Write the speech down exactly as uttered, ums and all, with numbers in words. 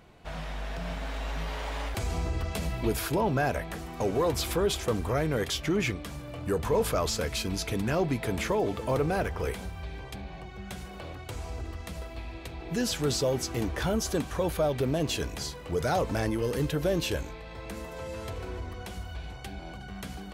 With Flowmatic, a world's first from Greiner extrusion, your profile sections can now be controlled automatically. This results in constant profile dimensions without manual intervention.